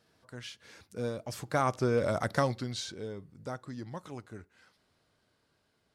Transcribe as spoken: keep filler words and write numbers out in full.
Uh, advocaten, uh, accountants, uh, daar kun je makkelijker